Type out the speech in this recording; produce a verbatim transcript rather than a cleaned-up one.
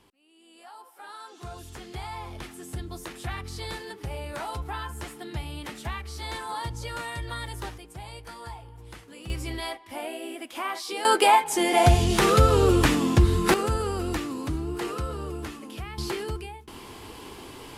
We go from gross to net, it's a simple subtraction. The payroll process, the main attraction. What you earn minus what they take away leaves your net pay, the cash you get today. Ooh.